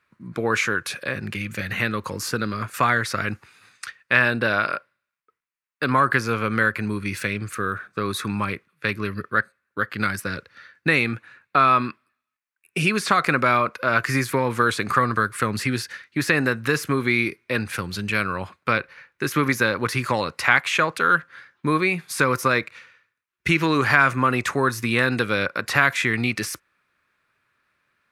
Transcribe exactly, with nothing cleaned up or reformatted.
Borchert and Gabe Van Handel called Cinema Fireside. And, uh, and Mark is of American movie fame, for those who might vaguely rec- recognize that name. Um, he was talking about, because uh, he's well-versed in Cronenberg films, he was he was saying that this movie, and films in general, but this movie's a what he called a tax shelter movie. So it's like people who have money towards the end of a, a tax year need to